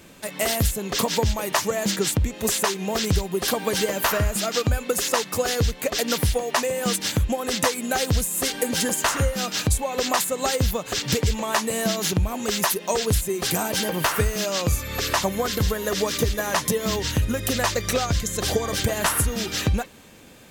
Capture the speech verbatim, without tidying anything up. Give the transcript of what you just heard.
My ass and cover my trash, cause people say money don't recover that fast. I remember so clear, we cutting the four meals. Morning, day, night, we sit and just chill. Swallow my saliva, biting my nails. And mama used to always say, God never fails. I'm wondering, like, what can I do? Looking at the clock, it's a quarter past two. Not